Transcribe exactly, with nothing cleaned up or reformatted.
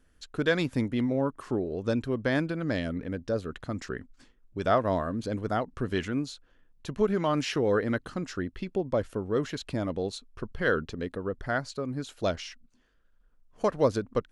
Could anything be more cruel than to abandon a man in a desert country, without arms and without provisions, to put him on shore in a country peopled by ferocious cannibals, prepared to make a repast on his flesh? What was it but